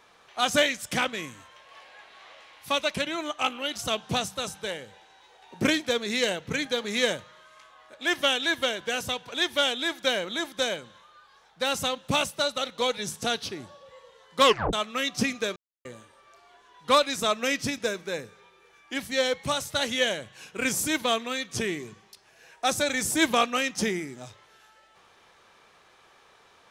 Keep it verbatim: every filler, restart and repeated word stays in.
I say it's coming. Father, can you anoint some pastors there? Bring them here. Bring them here. Leave there. Leave there. There's some. Leave there. Leave them. Leave them. There are some pastors that God is touching. God is anointing them there. God is anointing them there. If you're a pastor here, receive anointing. I say receive anointing.